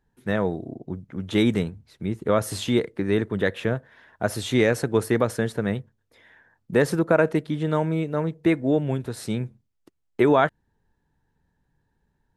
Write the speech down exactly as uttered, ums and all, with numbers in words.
né? O, o, o Jaden Smith. Eu assisti dele com o Jack Chan. Assisti essa, gostei bastante também. Dessa do Karate Kid não me, não me pegou muito assim. Eu acho